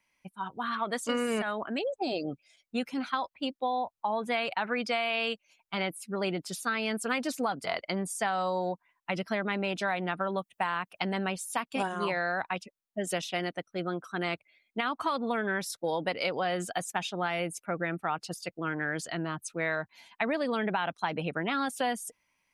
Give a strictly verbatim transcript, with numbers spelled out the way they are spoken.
I thought, wow, this is mm. so amazing. You can help people all day, every day, and it's related to science. And I just loved it. And so I declared my major. I never looked back. And then my second wow. year, I took a position at the Cleveland Clinic, now called Learner School, but it was a specialized program for autistic learners. And that's where I really learned about applied behavior analysis.